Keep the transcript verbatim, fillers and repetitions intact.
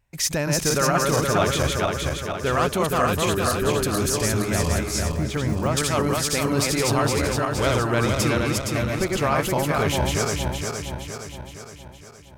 extends to their outdoor collection. Their outdoor furniture is built to withstand the elements, featuring rust-proof stainless steel hardware, weather-ready T Vs, and quick-dry foam cushions.